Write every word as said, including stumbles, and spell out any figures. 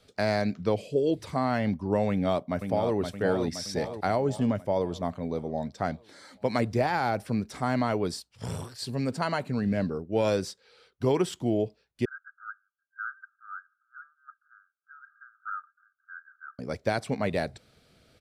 And the whole time growing up, my father was fairly sick. I always knew my father was not going to live a long time. But my dad, from the time I was, from the time I can remember, was go to school, get like that's what my dad.